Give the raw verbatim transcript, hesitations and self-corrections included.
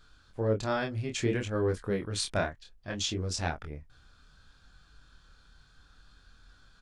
For a time he treated her with great respect, and she was happy.